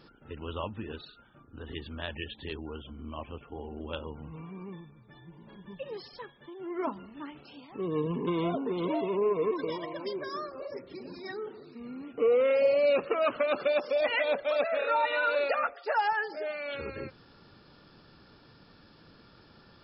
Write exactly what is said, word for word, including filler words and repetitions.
It was obvious that His Majesty was not at all well. Is something wrong, my dear? Send for the royal doctors! So they